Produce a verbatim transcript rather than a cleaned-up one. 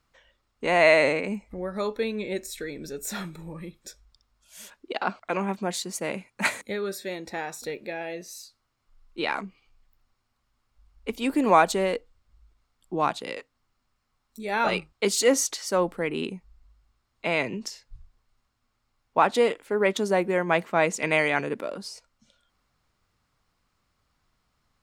Yay. We're hoping it streams at some point. Yeah, I don't have much to say. It was fantastic, guys. Yeah. If you can watch it, watch it. Yeah. Like, it's just so pretty. And watch it for Rachel Zegler, Mike Feist, and Ariana DeBose.